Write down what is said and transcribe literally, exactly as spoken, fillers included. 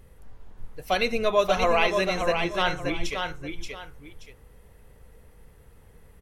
The funny thing about the, the horizon, is, that horizon is that you can't reach it. Reach it.